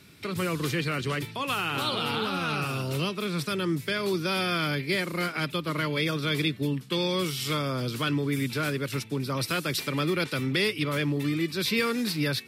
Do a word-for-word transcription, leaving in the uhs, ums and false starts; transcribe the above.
Espanyol, Roger Gerard Jovany. Hola! Hola! Hola! Els altres estan en peu de guerra a tot arreu. Ahir els agricultors eh, es van mobilitzar a diversos punts de l'estat. A Extremadura també hi va haver mobilitzacions i, es